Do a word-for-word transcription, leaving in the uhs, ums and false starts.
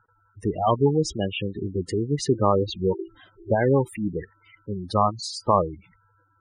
The album was mentioned in the David Sedaris book "Barrel Feeder" in John's Story.